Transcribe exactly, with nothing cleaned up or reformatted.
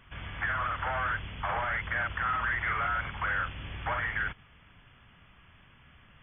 Hawaii Capcom, read you loud and clear. Voyager.